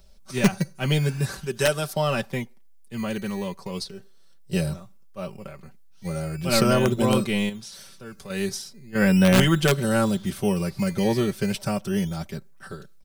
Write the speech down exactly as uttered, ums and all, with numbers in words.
Yeah. I mean, the the deadlift one, I think it might have been a little closer. Yeah. You know, but whatever. Whatever. Whatever so that would have been World a, Games, third place. You're in there. We were joking around like before. Like, my goals are to finish top three and not get hurt.